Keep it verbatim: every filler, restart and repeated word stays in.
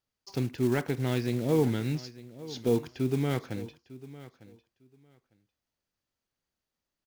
accustomed to recognizing omens, spoke to the merchant.